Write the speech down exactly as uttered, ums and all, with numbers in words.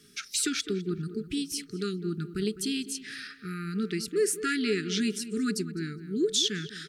все что угодно купить, куда угодно полететь. Ну, то есть мы стали жить вроде бы лучше,